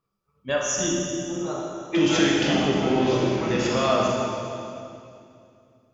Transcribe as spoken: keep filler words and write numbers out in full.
Merci. Tous ceux qui proposent des phrases